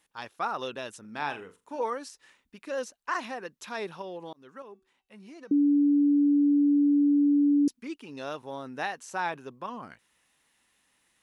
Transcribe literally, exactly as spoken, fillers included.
I followed as a matter of course, because I had a tight hold on the rope and hit a... Speaking of, on that side of the barn.